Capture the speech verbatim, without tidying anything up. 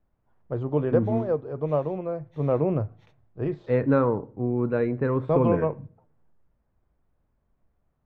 Mas o goleiro é bom, é, Uhum. é Donnarumma, né? Donnarumma, é isso? É, não, o da Inter é o Não, Sommer. Donnarumma.